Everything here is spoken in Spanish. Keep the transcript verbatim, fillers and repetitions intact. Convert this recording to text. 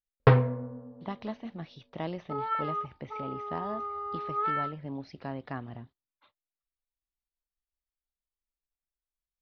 Da clases magistrales en escuelas especializadas y festivales de música de cámara.